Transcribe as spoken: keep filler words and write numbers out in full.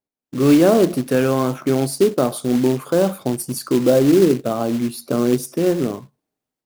Goya était alors influencé par son beau-frère Francisco Bayeu et par Agustín Esteve.